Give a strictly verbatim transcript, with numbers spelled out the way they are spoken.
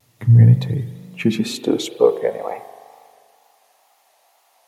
community. She just uh, spoke anyway.